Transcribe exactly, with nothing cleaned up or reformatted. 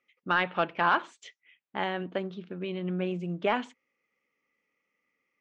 my podcast. Um, thank you for being an amazing guest.